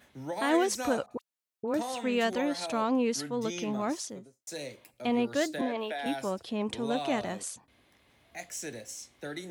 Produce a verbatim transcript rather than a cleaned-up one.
I was Rise put up, were come three to our other help, strong, useful-looking redeem us for horses, the sake of and a your good many people steadfast came to look at love. us. Exodus thirty.